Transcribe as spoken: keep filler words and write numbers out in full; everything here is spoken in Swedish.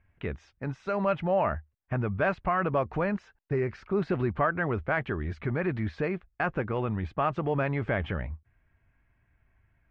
blankets, and so much more. And the best part about Quince, they exclusively partner with factories committed to safe, ethical, and responsible manufacturing.